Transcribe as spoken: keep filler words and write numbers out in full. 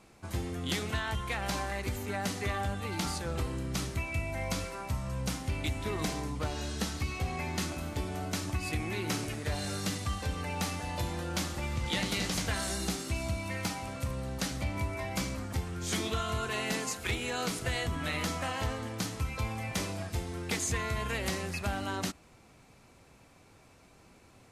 Y una caricia te aviso y tú vas sin mirar. Y ahí están sudores fríos de metal que se resbalan.